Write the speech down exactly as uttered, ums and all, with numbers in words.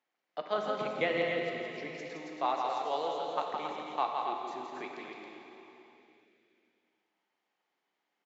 A person can get it if he drinks too fast or swallows a piece of hard food too quickly.